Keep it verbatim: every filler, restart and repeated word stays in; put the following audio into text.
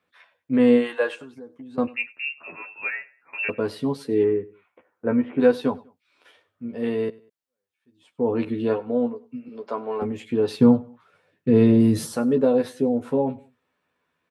Mais la chose la plus imp ma passion, c'est la musculation. Mais je fais du sport régulièrement, not notamment la musculation et ça m'aide à rester en forme